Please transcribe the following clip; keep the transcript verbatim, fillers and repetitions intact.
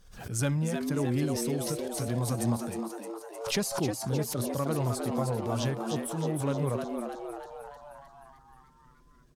Země, kterou její soused chce vymazat z mapy. V Česku ministr spravedlnosti Pavel Blažek odsunul v lednu